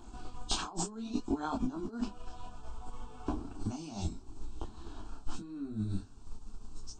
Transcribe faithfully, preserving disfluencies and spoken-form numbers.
Cavalry were outnumbered? Man. Hmm.